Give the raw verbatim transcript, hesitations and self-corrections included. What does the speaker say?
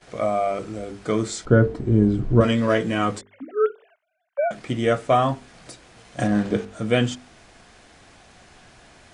Uh, the Ghost script is running right now to P D F file, and eventually